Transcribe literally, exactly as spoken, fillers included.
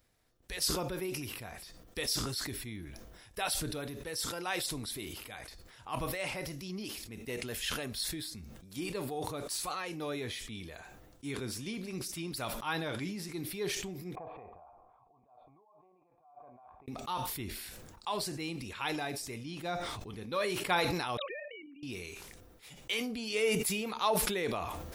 Bessere Beweglichkeit, besseres Gefühl. Das bedeutet bessere Leistungsfähigkeit. Aber wer hätte die nicht mit Detlef Schrempfs Füssen? Jede Woche zwei neue Spieler Ihres Lieblingsteams auf einer riesigen vier Stunden Kassette. Und das nur wenige Tage nach dem Abpfiff. Außerdem die Highlights der Liga und die Neuigkeiten aus N B A. N B A Team Aufkleber.